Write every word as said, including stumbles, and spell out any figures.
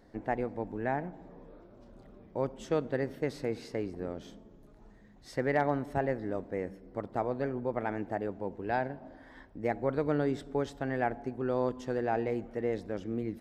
Parlamentario Popular ocho trece seiscientos sesenta y dos. Severa González López, portavoz del Grupo Parlamentario Popular, de acuerdo con lo dispuesto en el artículo ocho de la Ley tres barra dos mil